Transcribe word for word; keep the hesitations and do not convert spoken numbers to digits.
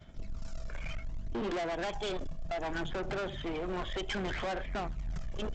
Y la verdad que para nosotros eh, hemos hecho un esfuerzo